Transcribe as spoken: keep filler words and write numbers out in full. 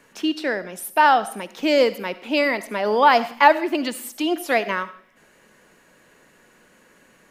teacher, my spouse, my kids, my parents, my life, everything just stinks right now.